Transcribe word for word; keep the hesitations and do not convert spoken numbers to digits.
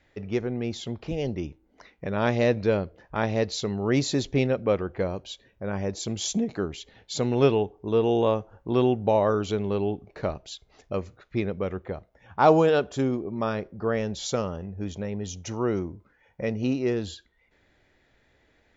had given me some candy. And I had uh, I had some Reese's peanut butter cups, and I had some Snickers, some little little uh, little bars and little cups of peanut butter cup. I went up to my grandson, whose name is Drew, and he is